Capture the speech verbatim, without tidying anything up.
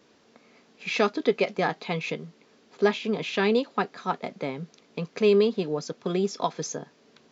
He shouted to get their attention, flashing a shiny white card at them and claiming he was a police officer